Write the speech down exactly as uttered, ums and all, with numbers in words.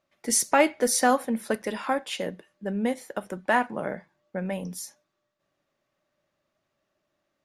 Despite the self-inflicted hardship, the myth of the battler remains.